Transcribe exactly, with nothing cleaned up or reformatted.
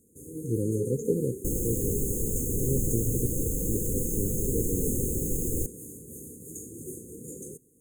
Durant la resta de la temporada, la premsa de